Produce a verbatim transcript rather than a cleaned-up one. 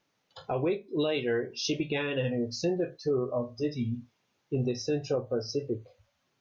A week later, she began an extended tour of duty in the Central Pacific.